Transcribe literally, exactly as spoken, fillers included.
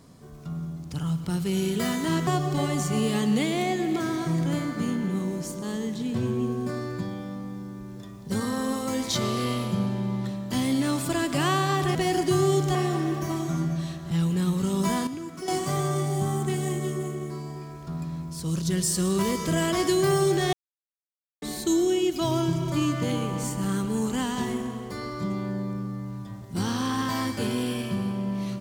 Troppa vela la poesia nel mare di nostalgia, dolce è il naufragare, perduta un po', è un'aurora nucleare, sorge il sole tra le dune, sui volti dei samurai.